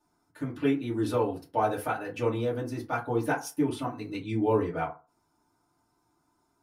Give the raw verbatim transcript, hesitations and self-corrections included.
completely resolved by the fact that Jonny Evans is back, or is that still something that you worry about?